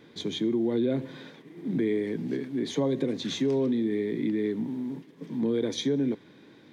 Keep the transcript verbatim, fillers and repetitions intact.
Sociedad uruguaya de, de, de suave transición y de, y de moderación en los